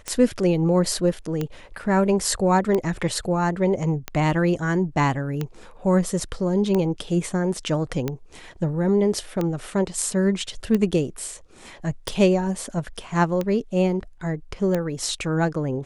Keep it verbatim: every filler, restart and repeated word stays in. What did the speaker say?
swiftly and more swiftly, crowding squadron after squadron and battery on battery, horses plunging and caissons jolting. The remnants from the front surged through the gates, a chaos of cavalry and artillery struggling